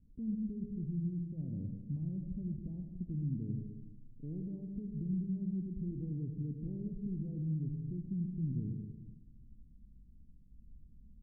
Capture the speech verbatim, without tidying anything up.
Spring spaces in your shadow. Miles headed back to the window. Old Alfred, bending over the table, was laboriously writing with shaking fingers.